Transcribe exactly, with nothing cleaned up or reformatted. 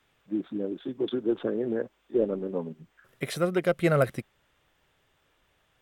δύο χιλιάδες είκοσι δεν θα είναι η αναμενόμενη. Εξετάζονται κάποιοι εναλλακτικοί